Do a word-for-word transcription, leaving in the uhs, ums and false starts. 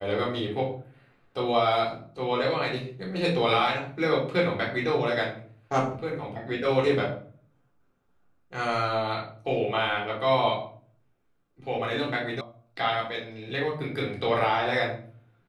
แล้วก็มีพวกตัวตัวเรียกว่าไงดีไม่ใช่ตัวร้ายนะเรียกว่าเพื่อนของแบ็ k วิโด w แล้วกันครับเพื่อนของแบ็ k วิโด w ที่แบบอ่าโผล่มาแล้วก็โผล่มาในเรื่องแบ็ k วิโด w กลายมาเป็นเรียกว่ากึ่งกึ่งตัวร้ายแล้วกัน